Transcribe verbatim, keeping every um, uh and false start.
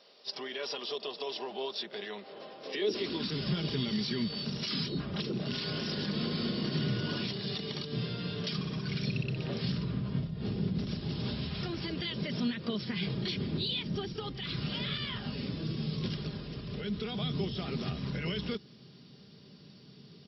Destruirás a los otros dos robots, Hyperion. Tienes que concentrarte en la misión. Concentrarse es una cosa, y esto es otra. Buen trabajo, Salva, pero esto es...